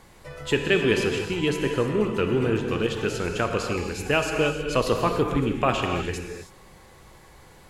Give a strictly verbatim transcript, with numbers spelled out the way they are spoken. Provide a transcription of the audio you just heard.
Ce trebuie să știi este că multă lume își dorește să înceapă să investească sau să facă primii pași în investiții.